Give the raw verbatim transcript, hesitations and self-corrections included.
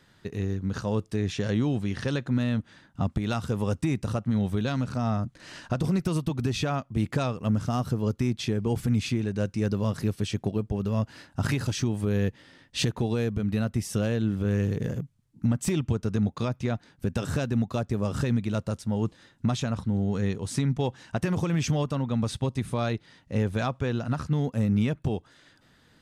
מחאות שהיו, והיא חלק מהם, הפעילה החברתית, אחת ממובילי המחאה. התוכנית הזאת הוקדשה בעיקר למחאה החברתית, שבאופן אישי לדעתי היא הדבר הכי יפה שקורה פה, הדבר הכי חשוב שקורה במדינת ישראל, ומציל פה את הדמוקרטיה, ואת ערכי הדמוקרטיה וערכי מגילת העצמאות, מה שאנחנו אה, עושים פה. אתם יכולים לשמוע אותנו גם בספוטיפיי אה, ואפל, אנחנו אה, נהיה פה